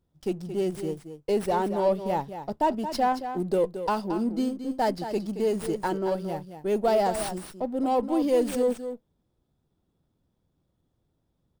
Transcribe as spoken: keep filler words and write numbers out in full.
kegide eze eze anụ ọhịa ọtabicha udo ahụ ndị nta ji kegide eze anụ ọhịa wee gwa ya sị ọ bụ na ọ bụghị eziokwu